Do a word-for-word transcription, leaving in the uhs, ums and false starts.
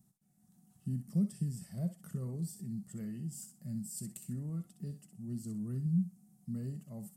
He put his head close in place and secured it with a ring made of